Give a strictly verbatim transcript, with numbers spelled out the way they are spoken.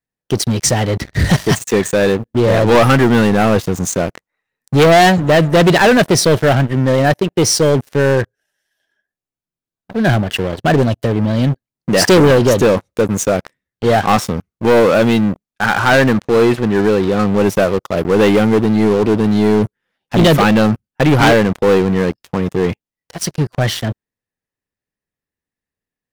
gets me excited. Gets too excited. Yeah. Well, one hundred million dollars doesn't suck. Yeah, that that'd be. I don't know if they sold for one hundred million dollars. I think they sold for. I don't know how much it was. Might have been like thirty million dollars. Yeah. Still really good. Still doesn't suck. Yeah. Awesome. Well, I mean, hiring employees when you're really young, what does that look like? Were they younger than you, older than you? How do you, you know, find them? How do you hire an employee when you're like twenty-three? That's a good question.